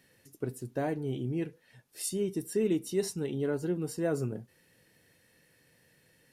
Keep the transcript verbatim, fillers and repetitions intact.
процветание и мир — все эти цели тесно и неразрывно связаны.